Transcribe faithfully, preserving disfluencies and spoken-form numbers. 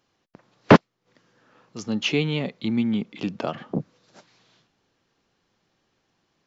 значение имени ильдар